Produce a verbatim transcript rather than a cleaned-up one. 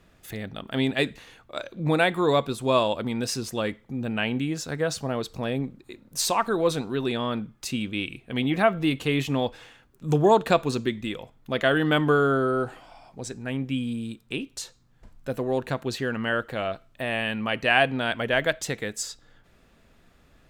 fandom. I mean, I when I grew up as well, I mean, this is like the nineties, I guess, when I was playing, soccer wasn't really on T V. I mean, you'd have the occasional, the World Cup was a big deal. Like, I remember, was it ninety-eight that the World Cup was here in America, and my dad and I, my dad got tickets.